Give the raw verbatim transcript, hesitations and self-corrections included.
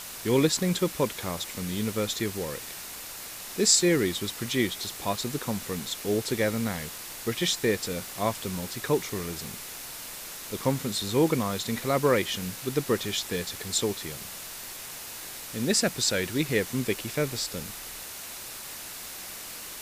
You're listening to a podcast from the University of Warwick. This series was produced as part of the conference All Together Now, British Theatre After Multiculturalism. The conference is organised in collaboration with the British Theatre Consortium. In this episode we hear from Vicky Featherstone.